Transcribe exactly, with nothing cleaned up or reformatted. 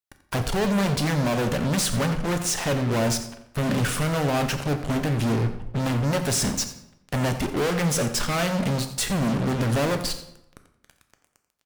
I told my dear mother that Miss Wentworth's head was, from a phrenological point of view, magnificent, and that the organs of time and tune were developed